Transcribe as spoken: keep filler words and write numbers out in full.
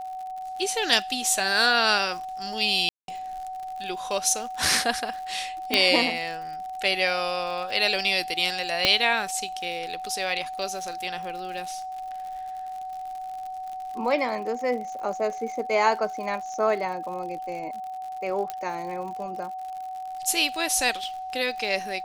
Hice una pizza, nada muy lujoso. Eh, pero era lo único que tenía en la heladera, así que le puse varias cosas, salteé unas verduras. Bueno, entonces, o sea, sí se te da a cocinar sola, como que te, te gusta en algún punto. Sí, puede ser. Creo que desde